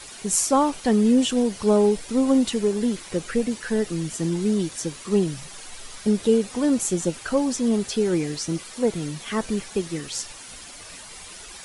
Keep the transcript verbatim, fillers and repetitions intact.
The soft, unusual glow threw into relief the pretty curtains and wreaths of green, and gave glimpses of cozy interiors and flitting, happy figures.